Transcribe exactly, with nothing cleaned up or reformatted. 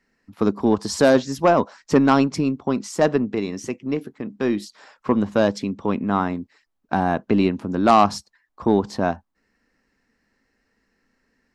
for the quarter surged as well to nineteen point seven billion, a significant boost from the thirteen point nine uh, billion from the last quarter.